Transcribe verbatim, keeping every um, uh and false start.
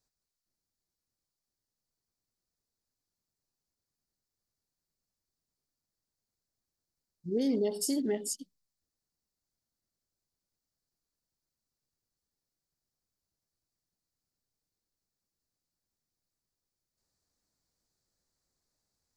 Oui, merci, merci.